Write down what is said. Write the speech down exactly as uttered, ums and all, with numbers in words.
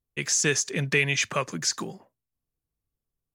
exist in Danish public school.